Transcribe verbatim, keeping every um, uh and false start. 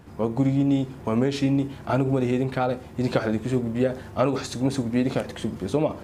waa gurigiini waa meeshiini anigu ma leeyahay idin kaale idinka wax idin ku soo gudbiyaa anigu wax isku soo gudbiyaa idinka wax ku soo gudbiyaa Soomaa